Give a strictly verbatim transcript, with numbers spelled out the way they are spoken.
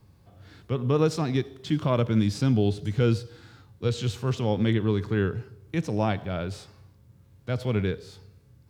But, but let's not get too caught up in these symbols, because let's just first of all make it really clear. It's a light, guys. That's what it is.